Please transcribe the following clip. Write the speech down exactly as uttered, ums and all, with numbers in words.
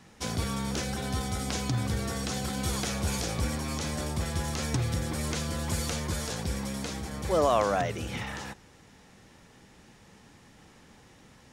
Well, alrighty.